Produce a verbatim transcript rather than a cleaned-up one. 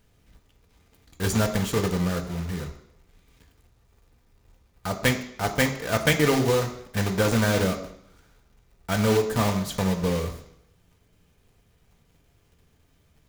It's nothing short of a miracle here. I think I think I think it over and it doesn't add up. I know it comes from above.